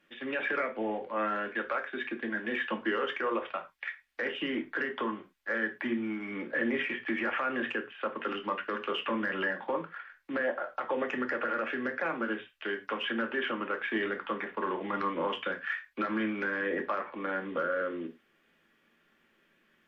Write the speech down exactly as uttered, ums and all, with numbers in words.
σε μια σειρά από ε, διατάξεις και την ενίσχυση των πυρός και όλα αυτά. Έχει τρίτον ε, την ενίσχυση της διαφάνειας και της αποτελεσματικότητας των ελέγχων, με, ακόμα και με καταγραφή με κάμερες των συναντήσεων μεταξύ ελεγκτών και φορολογουμένων, ώστε να μην ε, υπάρχουν ε, ε,